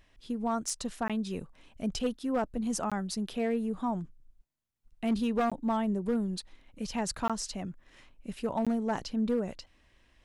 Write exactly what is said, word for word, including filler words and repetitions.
He wants to find you and take you up in his arms and carry you home. And he won't mind the wounds it has cost him, if you'll only let him do it.